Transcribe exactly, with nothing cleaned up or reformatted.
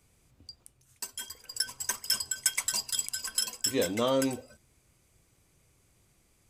Yeah, non